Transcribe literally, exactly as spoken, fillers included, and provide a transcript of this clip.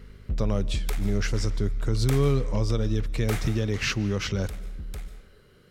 A nagy uniós vezetők közül, azzal egyébként így elég súlyos lett